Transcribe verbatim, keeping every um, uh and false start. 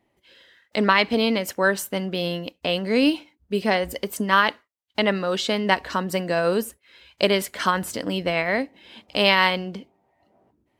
in my opinion, it's worse than being angry because it's not an emotion that comes and goes. It is constantly there. And